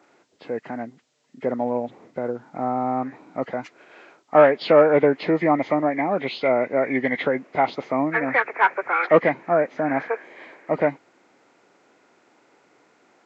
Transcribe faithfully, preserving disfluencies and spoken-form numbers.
to kind of get them a little better. Um, okay. All right, so are there two of you on the phone right now, or just uh, are you going to trade past the phone? I'm just going to pass the phone. Okay, all right, fair enough. Okay.